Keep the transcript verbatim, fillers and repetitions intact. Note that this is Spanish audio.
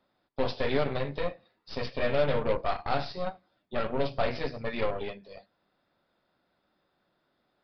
Posteriormente, se estrenó en Europa, Asia y algunos países de Medio Oriente.